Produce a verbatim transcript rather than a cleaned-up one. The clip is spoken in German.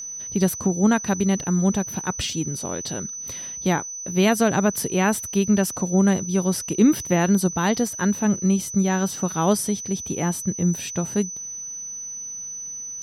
die das Corona-Kabinett am Montag verabschieden sollte. Ja, wer soll aber zuerst gegen das Coronavirus geimpft werden, sobald es Anfang nächsten Jahres voraussichtlich die ersten Impfstoffe gibt?